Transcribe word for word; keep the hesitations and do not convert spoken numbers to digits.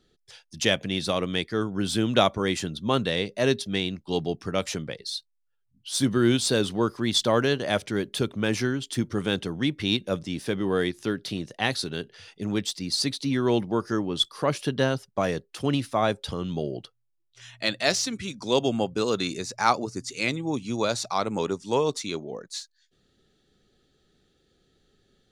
The Japanese automaker resumed operations Monday at its main global production base. Subaru says work restarted after it took measures to prevent a repeat of the February thirteenth accident in which the sixty-year-old worker was crushed to death by a twenty-five ton mold. And S and P Global Mobility is out with its annual U S Automotive Loyalty Awards.